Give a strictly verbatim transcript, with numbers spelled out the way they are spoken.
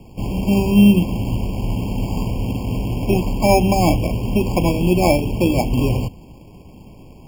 ที่ชอบมากอ่ะที่ทำอะไรไม่ได้แค่อย่างเดียว